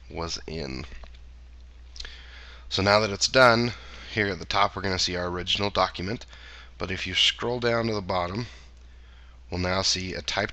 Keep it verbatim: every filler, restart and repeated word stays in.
was in. So now that it's done, here at the top we're going to see our original document, but if you scroll down to the bottom, we'll now see a typed